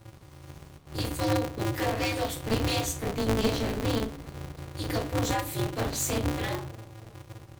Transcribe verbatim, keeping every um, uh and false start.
i fou un carrer dels primers que tingué jardí i que posà fi per sempre